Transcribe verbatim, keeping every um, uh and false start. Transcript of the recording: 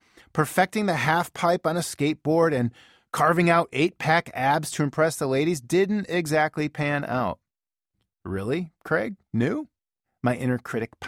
Perfecting the half-pipe on a skateboard and carving out eight-pack abs to impress the ladies didn't exactly pan out. Really, Craig? New? My inner critic